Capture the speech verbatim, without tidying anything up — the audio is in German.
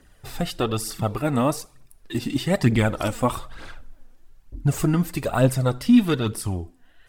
Verfechter des Verbrenners. Ich, ich hätte gern einfach eine vernünftige Alternative dazu.